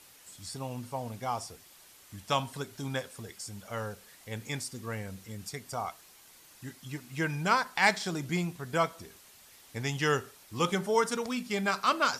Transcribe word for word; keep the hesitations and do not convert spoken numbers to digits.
You sit on the phone and gossip. You thumb flick through Netflix and or and Instagram and TikTok. You're, you're, you're not actually being productive. And then you're looking forward to the weekend. Now, I'm not